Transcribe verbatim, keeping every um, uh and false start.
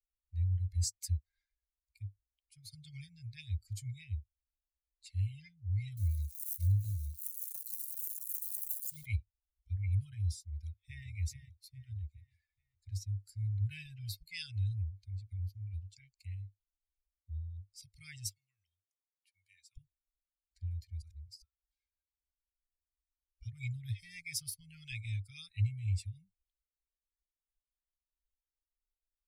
내 노래 베스트 이렇게 쭉 선정을 했는데 그 중에 제일 위에 올린 넘버원 일 위 바로 이 노래였습니다. 해에게서 소년에게. 그래서 그 노래를 소개하는 당시 방송을 아주 짧게 어, 서프라이즈 선물로 준비해서 들려드려 다녔어요. 바로 이 노래 해에게서 소년에게가 애니메이션